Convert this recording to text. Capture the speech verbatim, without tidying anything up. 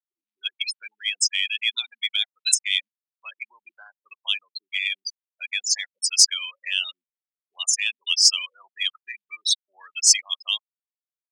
he's been reinstated. He's not going to be back for this game, but he will be back for the final two games against San Francisco and Los Angeles. So it'll be a big boost for the Seahawks offense.